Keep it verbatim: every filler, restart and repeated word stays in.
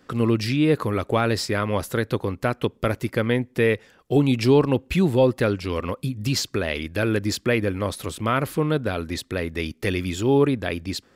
tecnologie con la quale siamo a stretto contatto praticamente ogni giorno, più volte al giorno, i display, dal display del nostro smartphone, dal display dei televisori, dai display